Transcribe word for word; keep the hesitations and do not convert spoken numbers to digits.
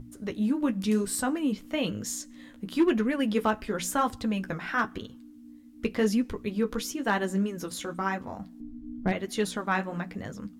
that you would do so many things, like you would really give up yourself to make them happy, because you you perceive that as a means of survival, right? It's your survival mechanism.